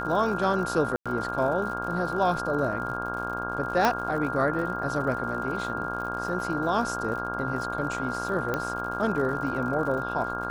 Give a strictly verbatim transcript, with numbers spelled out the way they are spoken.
Long John Silver he is called, and has lost a leg. But that I regarded as a recommendation, since he lost it in his country's service under the immortal Hawk.